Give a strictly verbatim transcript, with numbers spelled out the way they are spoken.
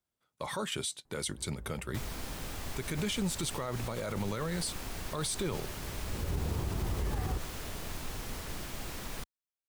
the harshest deserts in the country, the conditions described by Adam Malarius are still